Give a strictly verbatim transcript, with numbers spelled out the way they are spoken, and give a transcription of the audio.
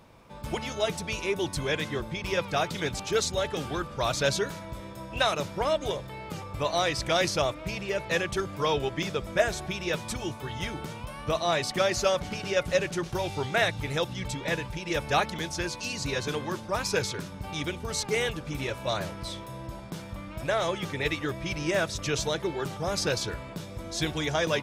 Would you like to be able to edit your P D F documents just like a word processor? Not a problem! The iSkysoft P D F Editor Pro will be the best P D F tool for you. The iSkysoft P D F Editor Pro for Mac can help you to edit P D F documents as easy as in a word processor, even for scanned P D F files. Now you can edit your P D Fs just like a word processor. Simply highlight